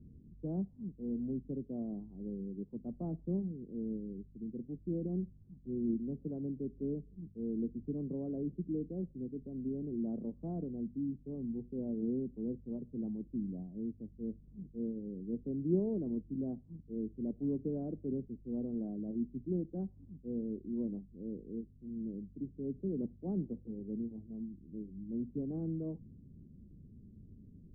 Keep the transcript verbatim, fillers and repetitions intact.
eh, muy cerca de, de J. Paso, eh, se le interpusieron, y no solamente que eh, le quisieron robar la bicicleta, sino que también la arrojaron al piso en búsqueda de poder llevarse la mochila. Ella se eh, defendió, la mochila eh, se la pudo quedar, pero se llevaron la, la bicicleta, eh, y bueno, eh, es un triste hecho de los cuantos que venimos ¿no? mencionando.